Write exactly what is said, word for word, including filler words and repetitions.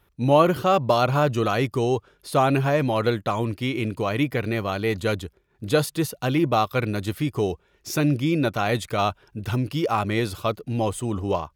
مؤرخہ بارہ جولائی کو سانحۂ model town کی انکوائری کرنے والے جج جسٹس علی باقر نجفی کو سنگین نتائج کا دھمکی آمیز خط موصول ہوا۔